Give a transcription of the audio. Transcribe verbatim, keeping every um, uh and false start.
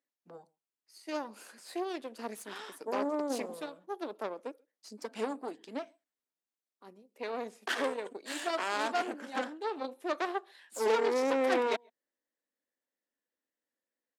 뭐 수영, 수영을 좀 잘했으면 좋겠어. 나 지금 수영 어. 하나도 못하거든? 진짜 배우고 있긴 해? 아니, 배워야지. 배우려고. 이번, 아. 이번 연도 목표가 수영을 시작하기야. 오.